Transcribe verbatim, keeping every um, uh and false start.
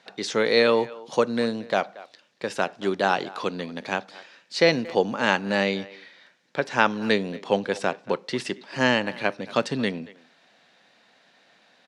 อิสราเอลคนหนึ่งกับกษัตริย์ยูดาห์อีกคนหนึ่งนะครับเช่นผมอ่านในพระธรรมหนึ่งพงศ์กษัตริย์บทที่สิบห้านะครับในข้อที่หนึ่ง